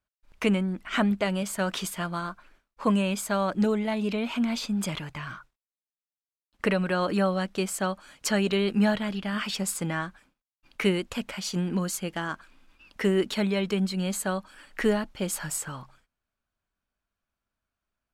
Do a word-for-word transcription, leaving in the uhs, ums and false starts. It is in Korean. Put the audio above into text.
그는 함 땅에서 기사와 홍해에서 놀랄 일을 행하신 자로다. 그러므로 여호와께서 저희를 멸하리라 하셨으나 그 택하신 모세가 그 결렬된 중에서 그 앞에 서서